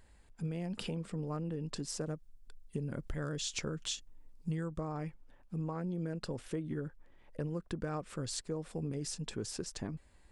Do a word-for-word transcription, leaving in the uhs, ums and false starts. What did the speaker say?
A man came from London to set up in a parish church nearby, a monumental figure, and looked about for a skillful mason to assist him.